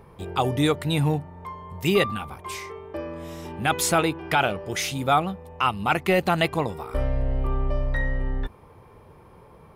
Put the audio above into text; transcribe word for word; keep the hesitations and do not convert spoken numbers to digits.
i audioknihu Vyjednavač. Napsali Karel Pošíval a Markéta Nekolová.